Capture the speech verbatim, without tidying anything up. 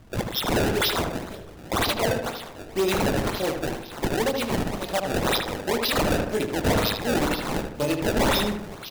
We're looking at a couple of works, pretty good schools, but it